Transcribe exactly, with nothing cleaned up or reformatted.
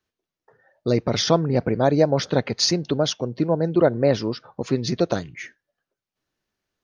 La hipersòmnia primària mostra aquests símptomes contínuament durant mesos o fins i tot anys.